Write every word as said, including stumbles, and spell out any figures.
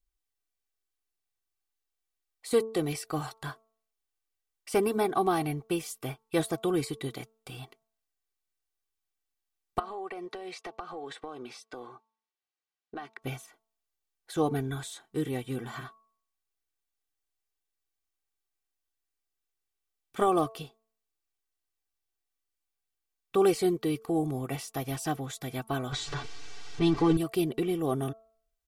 Syttymiskohta. Se nimenomainen piste, josta tuli sytytettiin. Pahuuden töistä pahuus voimistuu. Macbeth. Suomennos Yrjö Jylhä. Prologi. Tuli syntyi kuumuudesta ja savusta ja valosta, niin kuin jokin yliluonnon